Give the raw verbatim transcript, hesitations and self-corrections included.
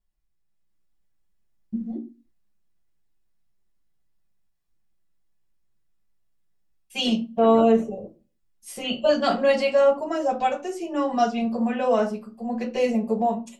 Ujú. Sí, todo eso. Sí, pues no, no he llegado como a esa parte, sino más bien como lo básico, como que te dicen como